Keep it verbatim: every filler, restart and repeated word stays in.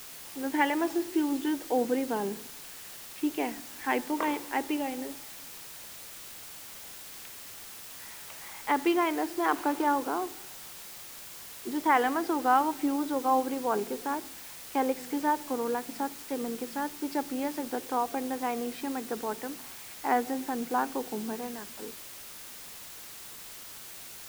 The thalamus is fused with ovary wall. ठीक है. Hypoepigynous epigynous में आपका क्या होगा, जो थैलेमस होगा वो फ्यूज होगा ओवरी वॉल के साथ, कैलिक्स के साथ, कोरोला के साथ, स्टेमन के साथ, विच appears at the top and the gynoecium at the bottom as in sunflower, cucumber and Apple.